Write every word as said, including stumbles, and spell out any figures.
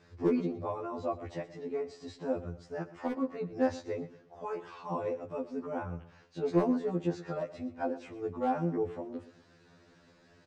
Breeding barn owls are protected against disturbance. They're probably nesting quite high above the ground. So as long as you're just collecting pellets from the ground or from the